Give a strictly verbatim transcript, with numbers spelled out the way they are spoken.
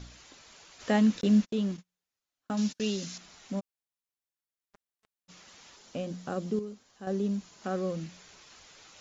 Tan Kim Ting, Humphrey Mohd, and Abdul Halim Harun.